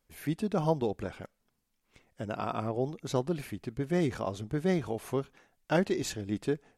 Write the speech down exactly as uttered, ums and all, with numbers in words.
levieten de handen opleggen. En Aaron zal de levieten bewegen als een beweegoffer uit de Israëlieten